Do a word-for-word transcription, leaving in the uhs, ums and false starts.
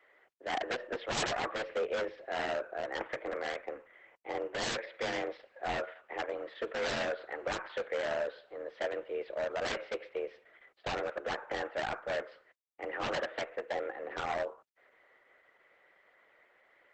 that this, this writer obviously is uh, an African American and their experience of having superheroes and black superheroes in the seventies or the late sixties, starting with the Black Panther upwards, and how that affected them and how